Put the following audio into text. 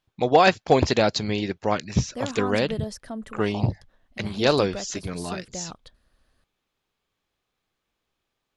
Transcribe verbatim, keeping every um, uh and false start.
My wife pointed out to me the brightness Their of the red, green, and, and yellow signal lights.